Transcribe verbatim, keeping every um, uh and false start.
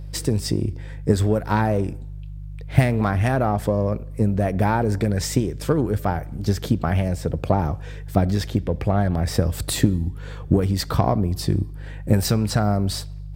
Consistency is what I hang my hat off on, in that God is going to see it through if I just keep my hands to the plow, if I just keep applying myself to what he's called me to. And sometimes